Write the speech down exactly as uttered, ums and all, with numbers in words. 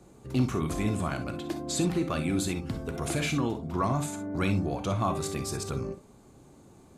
Improve the environment simply by using the professional Graf rainwater harvesting system.